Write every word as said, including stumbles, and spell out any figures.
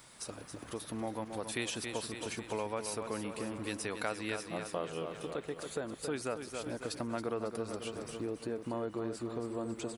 Po prostu mogą w łatwiejszy sposób coś upolować z sokolnikiem, więcej okazji jest. Na twarzy, to tak jak chcemy. Coś za coś, jakaś tam nagroda też zawsze. I od jak małego jest wychowywany przez